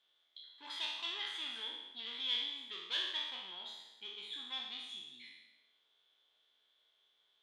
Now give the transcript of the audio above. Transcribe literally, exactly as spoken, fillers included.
Pour sa première saison, il réalise de bonnes performances et est souvent décisif.